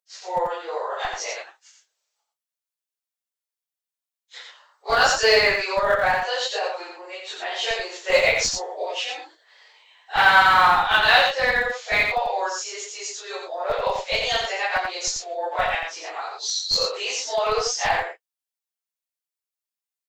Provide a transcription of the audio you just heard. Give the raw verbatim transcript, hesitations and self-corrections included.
for your antenna. What is the, the other advantage that we will need to mention is the export option. Uh, another FECO or C S T Studio model of any antenna can be exported by antenna models. So these models are